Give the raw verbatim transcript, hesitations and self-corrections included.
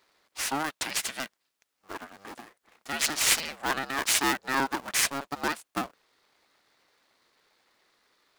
For a taste of it, added another, there's a sea running outside now that would swell the lifeboat.